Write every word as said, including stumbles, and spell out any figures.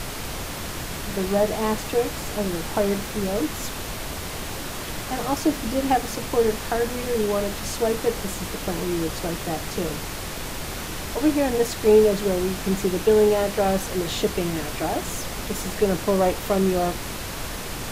The red asterisks are the required fields. And also, if you did have a supported card reader and you wanted to swipe it, this is the point where you would swipe that too. Over here on this screen is where you can see the billing address and the shipping address. This is going to pull right from your